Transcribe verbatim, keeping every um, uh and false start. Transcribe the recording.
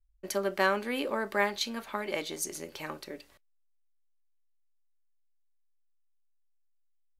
until a boundary or a branching of hard edges is encountered.